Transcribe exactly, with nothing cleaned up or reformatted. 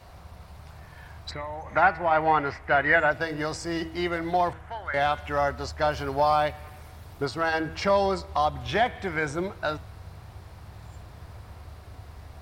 So that's why I want to study it. I think you'll see even more fully after our discussion why Miz Rand chose objectivism as